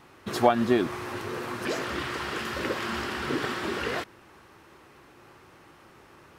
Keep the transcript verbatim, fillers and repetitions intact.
It's one do.